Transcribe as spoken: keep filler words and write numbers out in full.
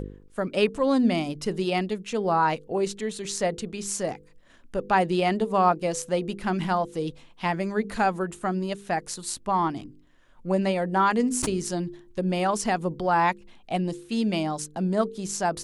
From April and May to the end of July, oysters are said to be sick, but by the end of August they become healthy, having recovered from the effects of spawning. When they are not in season, the males have a black and the females a milky substance